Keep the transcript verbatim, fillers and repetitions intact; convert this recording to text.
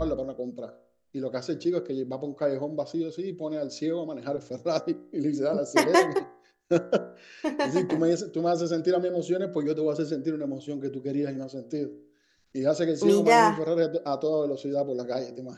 para una compra. Y lo que hace el chico es que va por un callejón vacío así y pone al ciego a manejar el Ferrari y le dice, dale, acelera. Es decir, tú me, tú me haces sentir a mis emociones, pues yo te voy a hacer sentir una emoción que tú querías y no has sentido. Y hace que el ciego maneje el Ferrari a, a toda velocidad por la calle, ¿te imaginas?